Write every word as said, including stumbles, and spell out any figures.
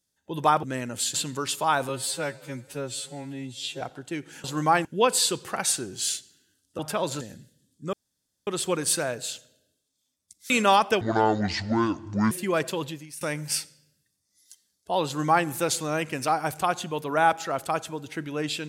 Well, the Bible man of in verse five of Second Thessalonians chapter two is remind what suppresses the tells us in. Notice what it says. See not that when I was with you, I told you these things. Paul is reminding the Thessalonians, I've taught you about the rapture, I've taught you about the tribulation.